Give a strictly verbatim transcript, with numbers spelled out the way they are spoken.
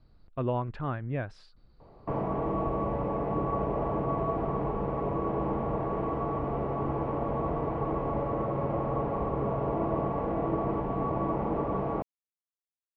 A long time, yes.